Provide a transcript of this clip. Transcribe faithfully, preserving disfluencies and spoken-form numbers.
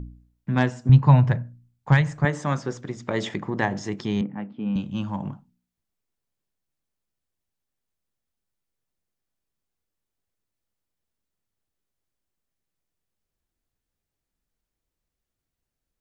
Mas me conta, quais, quais são as suas principais dificuldades aqui, aqui em Roma?